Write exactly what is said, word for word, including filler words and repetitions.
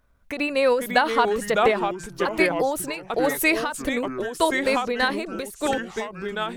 bakery ਨੇ ਉਸ ਦਾ ਹੱਥ ਚੱਟਿਆ ਅਤੇ ਉਸ ਨੇ ਉਸੇ ਹੱਥ ਨੂੰ ਧੋਤੇ ਬਿਨਾਂ ਹੀ ਬਿਸਕੁਟ